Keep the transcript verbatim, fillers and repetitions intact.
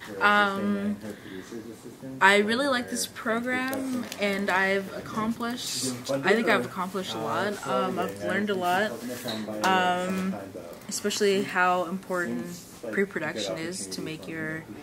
Um, I really like this program, and I've accomplished, I think I've accomplished a lot. Um, I've learned a lot, um, especially how important pre-production is to make your